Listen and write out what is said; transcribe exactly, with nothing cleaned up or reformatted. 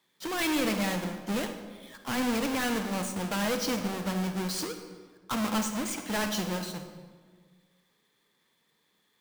Şimdi aynı yere geldik diye. Aynı yere gelmedin aslında. Daire çizdiğini zannediyorsun ama aslında spiral çiziyorsun.